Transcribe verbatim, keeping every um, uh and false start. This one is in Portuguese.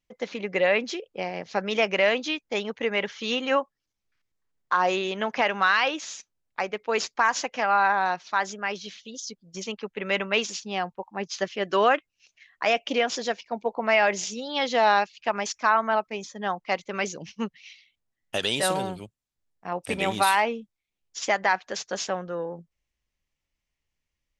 ter filho grande, é, família grande, tenho o primeiro filho, aí não quero mais, aí depois passa aquela fase mais difícil, que dizem que o primeiro mês assim, é um pouco mais desafiador, aí a criança já fica um pouco maiorzinha, já fica mais calma, ela pensa, não, quero ter mais um. É bem isso mesmo, Então, viu? a É opinião bem isso. vai, se adapta à situação do,